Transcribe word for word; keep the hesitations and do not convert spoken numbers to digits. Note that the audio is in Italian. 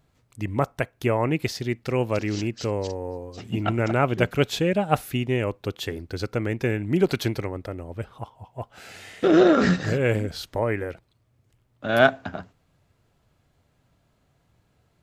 di Mattacchioni che si ritrova riunito in una nave da crociera a fine Ottocento, esattamente nel milleottocentonovantanove. Oh, oh, oh. Eh, spoiler. Eh.